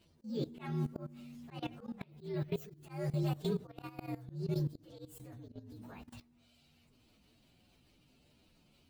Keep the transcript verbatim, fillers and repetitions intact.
y el campo para compartir los resultados de la temporada dos mil veintitrés dos mil veinticuatro.